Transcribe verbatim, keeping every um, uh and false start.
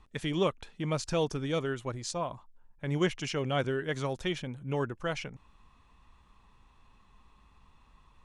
If he looked, he must tell to the others what he saw, and he wished to show neither exaltation nor depression.